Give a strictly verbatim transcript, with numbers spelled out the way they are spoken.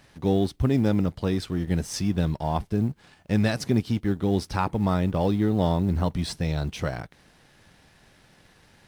goals, putting them in a place where you're going to see them often, and that's going to keep your goals top of mind all year long and help you stay on track.